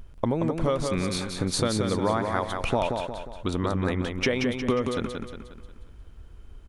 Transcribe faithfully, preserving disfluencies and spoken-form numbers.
Among the persons concerned in the Rye House plot was a man named James Burton.